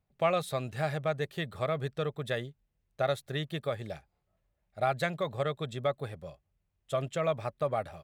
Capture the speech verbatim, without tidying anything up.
ଗୋପାଳ ସନ୍ଧ୍ୟା ହେବା ଦେଖି ଘର ଭିତରକୁ ଯାଇ ତା'ର ସ୍ତ୍ରୀକି କହିଲା, ରାଜାଙ୍କ ଘରକୁ ଯିବାକୁ ହେବ, ଚଞ୍ଚଳ ଭାତ ବାଢ଼ ।